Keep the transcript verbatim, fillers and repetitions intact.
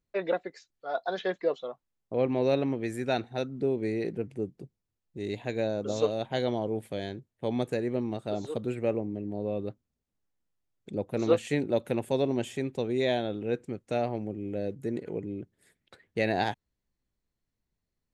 جرافيكس، فانا شايف كده بصراحه. هو الموضوع لما بيزيد عن حده بيقلب ضده. دي حاجة بالظبط. ده حاجة معروفة يعني، فهم تقريبا ما خ- ما بالظبط. خدوش بالهم من الموضوع ده. لو كانوا بالظبط. ماشيين لو كانوا فضلوا ماشيين طبيعي على الريتم بتاعهم والدنيا وال... يعني